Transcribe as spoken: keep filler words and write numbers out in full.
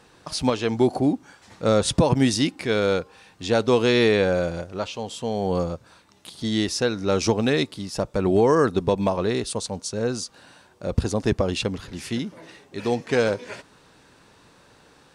Moi j'aime beaucoup. Euh, sport musique, euh, j'ai adoré euh, la chanson euh, qui est celle de la journée, qui s'appelle War de Bob Marley, soixante-seize, euh, présentée par Hicham El Khalifi. Et donc... Euh,